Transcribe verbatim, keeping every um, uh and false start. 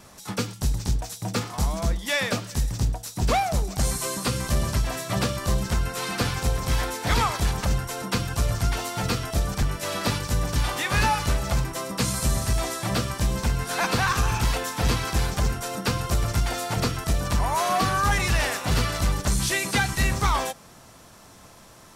Oh yeah. Woo! Come on. Give it up. Alrighty then. She got the ball.